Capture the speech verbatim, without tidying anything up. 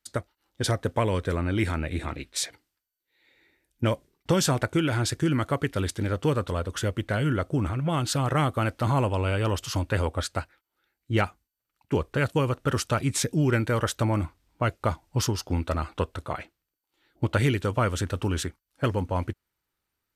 ja saatte paloitella ne lihanne ihan itse. No toisaalta kyllähän se kylmä kapitalisti niitä tuotantolaitoksia pitää yllä, kunhan vaan saa raaka-ainetta halvalla ja jalostus on tehokasta. Ja tuottajat voivat perustaa itse uuden teurastamon, vaikka osuuskuntana totta kai. Mutta hillitön vaiva siitä tulisi. Helpompaa on pitää.